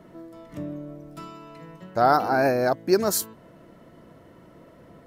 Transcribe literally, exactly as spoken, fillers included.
Tá? É, apenas